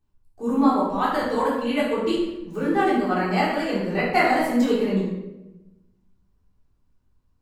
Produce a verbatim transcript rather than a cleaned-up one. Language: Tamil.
குருமாவை பாத்திரத்தோட கீழே கொட்டி விருந்தாளிங்க வர நேரத்துல எனக்கு ரெட்டை வேலை செஞ்சு வைக்கிற நீ.